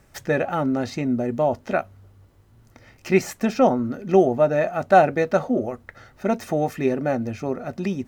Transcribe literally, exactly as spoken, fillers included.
efter Anna Kinberg Batra. Kristersson lovade att arbeta hårt för att få fler människor att lita